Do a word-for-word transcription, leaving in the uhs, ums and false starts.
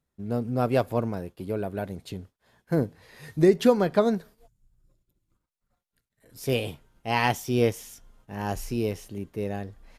No, no había forma de que yo le hablara en chino. De hecho, me acaban... Sí, así es. Así es, literal.